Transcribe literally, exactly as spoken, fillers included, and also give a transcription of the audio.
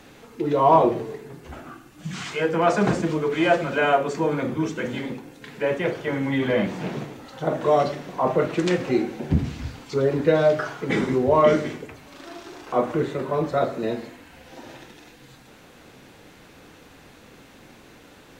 И это в особенности благоприятно для обусловленных душ, таким, для тех, кем мы являемся. Have got opportunity to enter into the world of Krishna consciousness.